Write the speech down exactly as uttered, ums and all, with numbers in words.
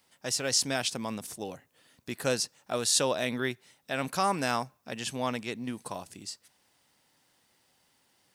I said I smashed them on the floor because I was so angry. And I'm calm now. I just want to get new coffees.